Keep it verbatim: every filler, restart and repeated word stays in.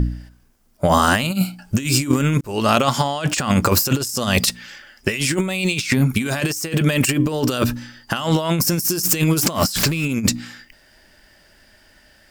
Why? The human pulled out a hard chunk of silicite. There's your main issue. You had a sedimentary buildup. How long since this thing was last cleaned?